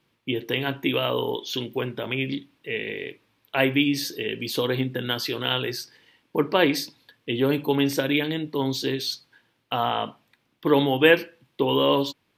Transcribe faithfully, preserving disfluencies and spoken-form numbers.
y estén activados cincuenta mil eh, I Vs, eh, visores internacionales por país, ellos comenzarían entonces a promover todos